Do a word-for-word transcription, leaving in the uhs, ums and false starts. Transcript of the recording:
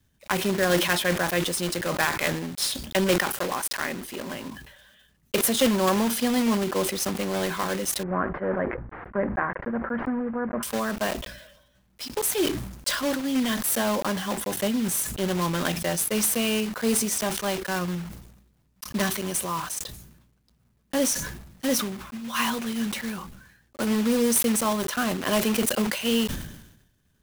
I can barely catch my breath. I just need to go back and, and make up for lost time feeling. It's such a normal feeling when we go through something really hard is to want to, like, sprint back to the person we were before, but people say totally not so unhelpful things in a moment like this. They say crazy stuff like, um, nothing is lost. That is, that is wildly untrue. I mean, we lose things all the time, and I think it's okay